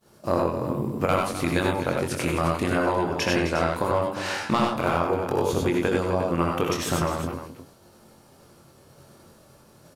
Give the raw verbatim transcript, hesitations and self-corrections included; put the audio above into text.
v rámci tých demokratických mantinelov určených zákonom má právo pôsobiť bez ohľadu na to, či sa narodil.